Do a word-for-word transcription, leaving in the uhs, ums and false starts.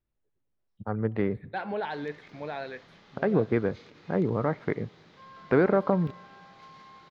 على المد ايه؟ لا مول على اللتر، مول على اللتر، مول ايوه على اللتر. كده. ايوه رايح فين؟ طب ايه الرقم